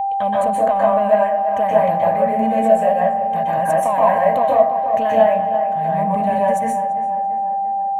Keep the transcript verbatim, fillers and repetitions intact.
आमचो कामगार क्लायंटा कडेन दिलो जाल्यार ताकाच फायर तो क्लायंट कांय म्हणटा दिसता.